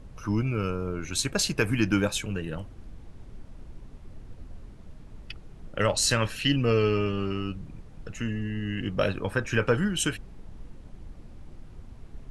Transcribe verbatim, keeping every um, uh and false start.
Clown, euh, je sais pas si t'as vu les deux versions d'ailleurs. Alors c'est un film, euh, tu, bah, en fait tu l'as pas vu ce film?